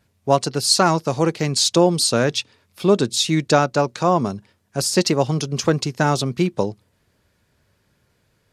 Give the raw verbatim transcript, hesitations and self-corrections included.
while to the south a hurricane storm surge flooded Ciudad del Carmen, a city of one hundred twenty thousand people.